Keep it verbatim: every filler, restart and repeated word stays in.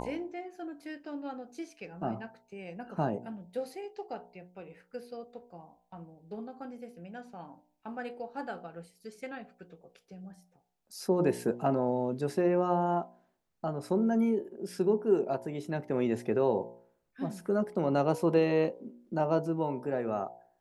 全然その中東のあの知識があまりなくて、なんかはい。あの女性とかってやっぱり服装とか、あのどんな感じです？皆さん、あんまりこう肌が露出してない服とか着てました？そうです。あの、女性は、あの、そんなにすごく厚着しなくてもいいですけど、まあ、はい。少なくとも長袖、長ズボンくらいは